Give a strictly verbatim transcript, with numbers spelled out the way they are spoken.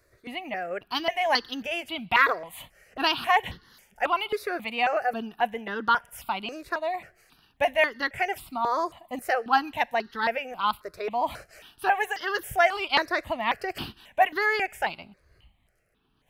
using Node, and then they like engaged in battles. And I had, I wanted to show a video of, an, of the Node bots fighting each other, but they're they're kind of small, and so one kept like driving off the table. So it was it was slightly anticlimactic, but very exciting.